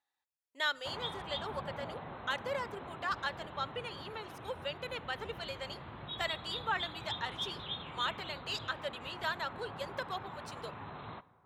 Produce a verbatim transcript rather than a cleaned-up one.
నా మేనేజర్లలో ఒకతను అర్ధరాత్రి పూట అతను పంపిన ఈమెయిల్స్కు వెంటనే బదులివ్వలేదని తన టీం వాళ్ళ మీద అరిచి, మాటలంటే అతడి మీద నాకు ఎంత కోపమొచ్చిందో.